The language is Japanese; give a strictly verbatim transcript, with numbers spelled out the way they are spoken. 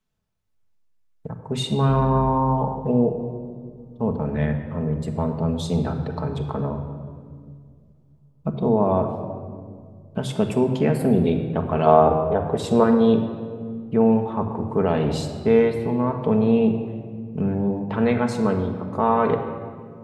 屋久島を、そうだね、あの、一番楽しんだって感じかな。あとは、確か長期休みで行ったから、屋久島によんはくくくらいして、その後に、うん、種子島に行くか、